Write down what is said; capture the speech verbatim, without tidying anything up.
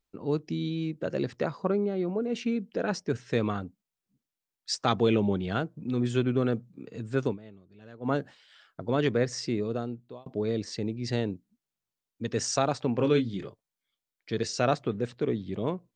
ότι τα τελευταία χρόνια η Ομόνοια έχει τεράστιο θέμα στα ΑΠΟΕΛ-Ομόνοια. Νομίζω ότι τούτο είναι ε, δεδομένο. Δηλαδή, ακόμα, ακόμα και πέρσι, όταν το ΑΠΟΕΛ σε νίκησε με τεσσάρα στον πρώτο γύρο και τεσσάρα στον δεύτερο γύρο,